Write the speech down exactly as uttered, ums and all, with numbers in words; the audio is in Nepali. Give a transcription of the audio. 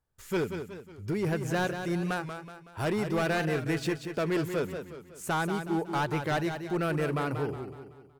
फिल्म दुई हजार तीनमा हरिद्वारा निर्देशित तमिल फिल्म सामीको आधिकारिक पुनः निर्माण हो।